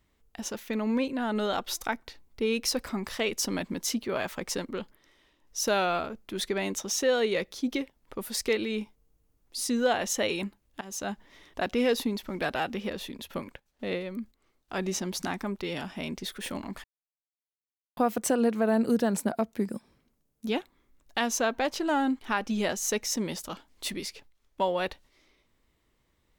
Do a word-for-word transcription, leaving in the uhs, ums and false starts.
altså fænomener er noget abstrakt. Det er ikke så konkret, som matematik jo er, for eksempel. Så du skal være interesseret i at kigge på forskellige sider af sagen. Altså, der er det her synspunkt, og der er det her synspunkt. Øhm, og ligesom snakke om det og have en diskussion omkring. Prøv at fortælle lidt, hvordan uddannelsen er opbygget. Ja, altså bacheloren har de her seks semestre, typisk. Hvor at